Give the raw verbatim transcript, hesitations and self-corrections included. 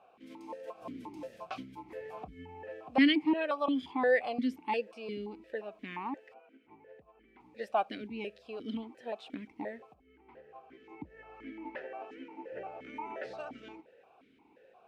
Then I cut out a little heart and just I do for the back. Just thought that would be a cute little touch back there.